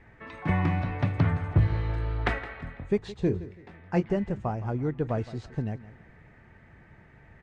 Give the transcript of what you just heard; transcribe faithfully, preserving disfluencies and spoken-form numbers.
Fix two. Identify how your devices connect.